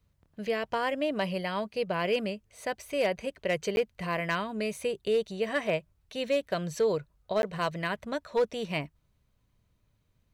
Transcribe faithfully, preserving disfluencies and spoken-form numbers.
व्यापार में महिलाओं के बारे में सबसे अधिक प्रचलित धारणाओं में से एक यह है कि वे कमजोर और भावनात्मक होती हैं।